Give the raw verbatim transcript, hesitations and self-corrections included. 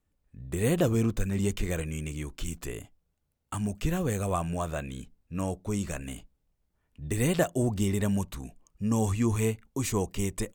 Ndĩrenda wĩrutanĩrie kĩgeranio-inĩ gĩũkĩte. Amũkĩra wega wa Mwathani no kũigane. Ndĩrenda ũngĩrĩre mũtu no hiũhe ũcokete